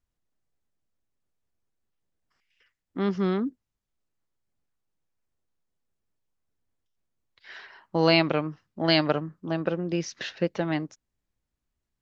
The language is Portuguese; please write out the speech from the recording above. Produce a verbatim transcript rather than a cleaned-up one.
Uhum. Lembro-me, lembro-me, lembro-me disso perfeitamente.